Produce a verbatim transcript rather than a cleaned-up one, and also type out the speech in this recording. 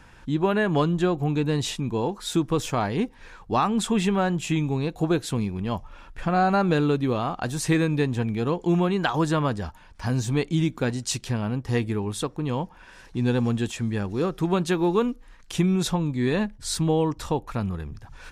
이번에 먼저 공개된 신곡 슈퍼스트라이, 왕소심한 주인공의 고백송이군요. 편안한 멜로디와 아주 세련된 전개로 음원이 나오자마자 단숨에 일 위까지 직행하는 대기록을 썼군요. 이 노래 먼저 준비하고요. 두 번째 곡은 김성규의 스몰 토크란 노래입니다.